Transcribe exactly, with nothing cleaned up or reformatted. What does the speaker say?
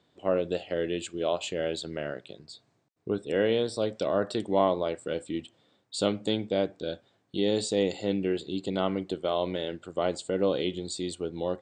part of the heritage we all share as Americans. With areas like the Arctic Wildlife Refuge, some think that the E S A hinders economic development and provides federal agencies with more